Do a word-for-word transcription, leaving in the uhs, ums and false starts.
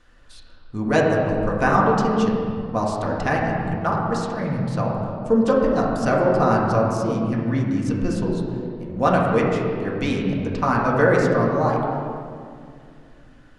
who read them with profound attention, whilst D'Artagnan could not restrain himself from jumping up several times on seeing him read these epistles, in one of which, there being at the time a very strong light,